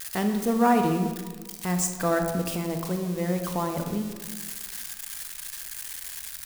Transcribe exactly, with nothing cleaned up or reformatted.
And the writing? Asked Garth mechanically and very quietly.